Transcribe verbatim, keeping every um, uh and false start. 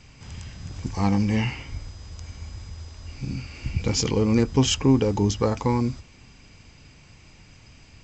bottom there. That's a little nipple screw that goes back on.